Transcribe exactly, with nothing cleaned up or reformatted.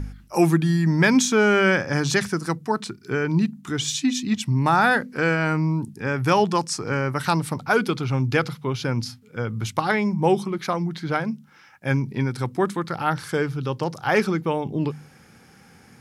Over die mensen zegt het rapport uh, niet precies iets, maar uh, uh, wel dat uh, we gaan ervan uit dat er zo'n dertig procent uh, besparing mogelijk zou moeten zijn. En in het rapport wordt er aangegeven dat dat eigenlijk wel een onder...